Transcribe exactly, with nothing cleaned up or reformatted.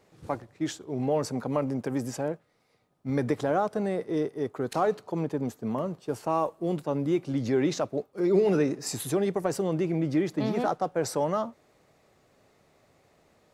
faktikisht u morën se më ka marrë në intervistë disa herë, me deklaratën e, e, e kryetarit të komunitetit musliman, që tha unë do ta ndjek ligjërisht, apo unë dhe institucioni që përfaqëson do ndjekim ligjërisht të gjitha ata persona